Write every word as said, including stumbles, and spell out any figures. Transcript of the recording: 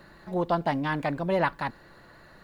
กูตอนแต่งงานกันก็ไม่ได้รักกัน